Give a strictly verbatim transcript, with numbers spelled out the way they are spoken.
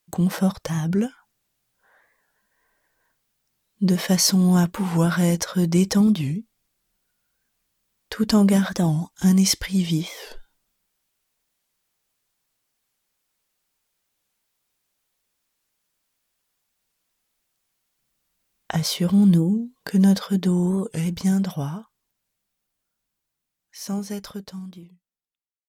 confortable, de façon à pouvoir être détendu, tout en gardant un esprit vif. Assurons-nous que notre dos est bien droit, sans être tendu.